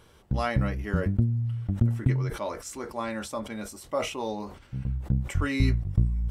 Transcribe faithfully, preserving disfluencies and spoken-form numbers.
line right here. I, I forget what they call it, like slick line or something. It's a special tree